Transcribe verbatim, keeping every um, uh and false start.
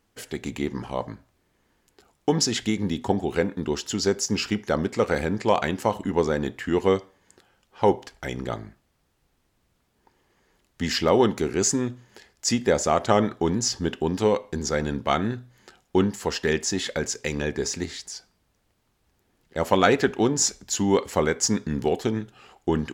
gegeben haben. Um sich gegen die Konkurrenten durchzusetzen, schrieb der mittlere Händler einfach über seine Türe Haupteingang. Wie schlau und gerissen zieht der Satan uns mitunter in seinen Bann und verstellt sich als Engel des Lichts. Er verleitet uns zu verletzenden Worten und